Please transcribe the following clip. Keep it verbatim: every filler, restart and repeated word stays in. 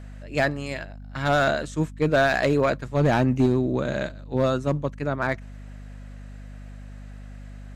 يعني هشوف كده اي وقت فاضي عندي و- واظبط كده معاك